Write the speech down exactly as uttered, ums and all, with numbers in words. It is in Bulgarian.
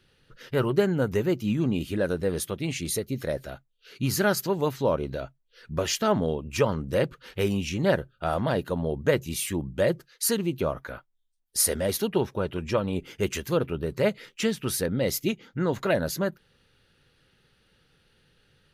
е роден на девети юни хиляда деветстотин шейсет и трета. Израства във Флорида. Баща му, Джон Деп, е инженер, а майка му, Бети Сю Бет, сервитьорка. Семейството, в което Джони е четвърто дете, често се мести, но в крайна сметка